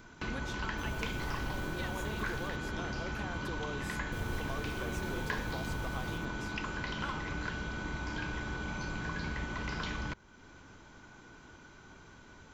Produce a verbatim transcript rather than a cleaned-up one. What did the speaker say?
which I, I didn't have. No, I don't think it was. No, her character was promoted basically to the boss of the hyenas. Ah.